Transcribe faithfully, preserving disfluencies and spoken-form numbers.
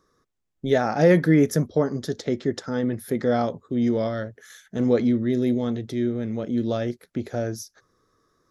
Yeah, I agree. It's important to take your time and figure out who you are and what you really want to do and what you like because